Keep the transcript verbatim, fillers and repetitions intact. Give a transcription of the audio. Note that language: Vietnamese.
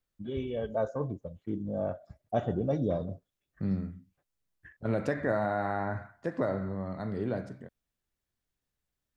với đa số thị phần phim ở thời điểm bấy giờ nữa. Ừ. Nên là chắc là chắc là anh nghĩ là chắc